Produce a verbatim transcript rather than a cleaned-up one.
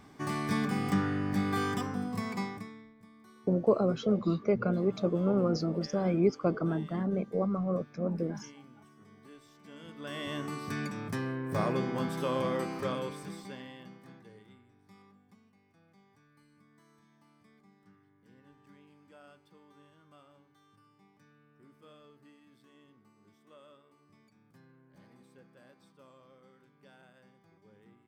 ubwo abashinzwe umutekano bicaga umwe mu bazunguzayi witwaga Madame Uwamahoro Theodose that star to guide the way.